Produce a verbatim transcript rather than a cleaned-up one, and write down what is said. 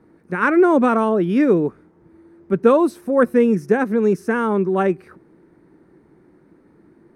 Now, I don't know about all of you, but those four things definitely sound like